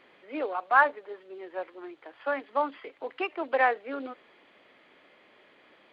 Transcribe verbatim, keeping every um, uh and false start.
Brasil, a base das minhas argumentações vão ser o que, que o Brasil nos